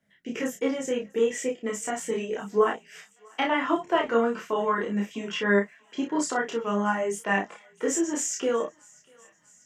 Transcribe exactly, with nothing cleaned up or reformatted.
because it is a basic necessity of life. And I hope that going forward in the future, people start to realize that this is a skill